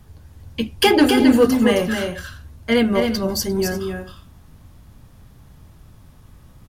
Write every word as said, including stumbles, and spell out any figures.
Et qu'est devenue votre mère ? Elle est morte, monseigneur.